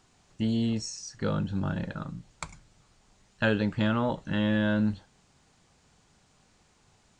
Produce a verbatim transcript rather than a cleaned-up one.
these go into my um, editing panel, and